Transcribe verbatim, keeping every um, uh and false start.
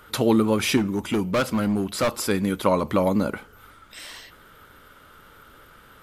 tolv av tjugo klubbar som har motsatt sig neutrala planer.